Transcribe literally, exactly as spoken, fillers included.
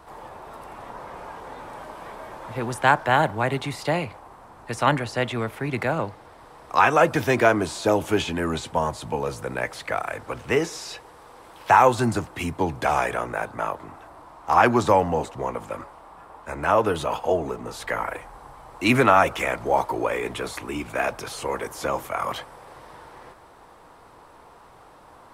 If it was that bad, why did you stay? Cassandra said you were free to go. I like to think I'm as selfish and irresponsible as the next guy, but this... Thousands of people died on that mountain. I was almost one of them. And now there's a hole in the sky. Even I can't walk away and just leave that to sort itself out.